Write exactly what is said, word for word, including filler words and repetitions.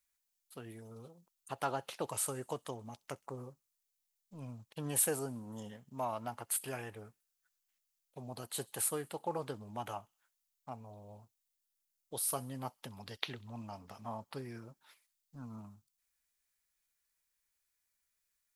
そういう肩書きとかそういうことを全く、うん、気にせずに、まあなんか付き合える友達ってそういうところでもまだ、あの、おっさんになってもできるもんなんだなという、うん、